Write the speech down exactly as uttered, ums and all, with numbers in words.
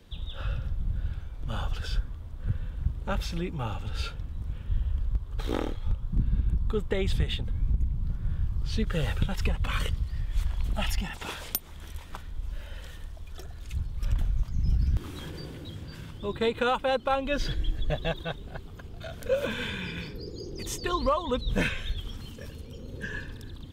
Marvellous. Absolute marvellous. Good day's fishing. Superb. Let's get it back. Let's get it back. Okay, carp head bangers. It's still rolling.